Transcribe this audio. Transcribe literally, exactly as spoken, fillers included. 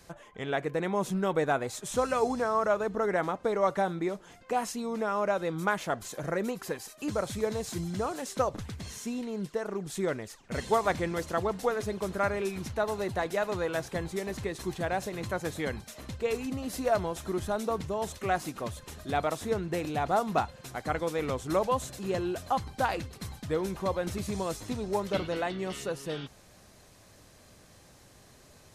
en la que tenemos novedades. Solo una hora de programa, pero a cambio casi una hora de mashups, remixes y versiones non-stop, sin interrupciones. Recuerda que en nuestra web puedes encontrar el listado detallado de las canciones que escucharás en esta sesión, que iniciamos cruzando dos clásicos, la versión de La Bamba a cargo de Los Lobos y el Uptight de un jovencísimo Stevie Wonder del año sesenta.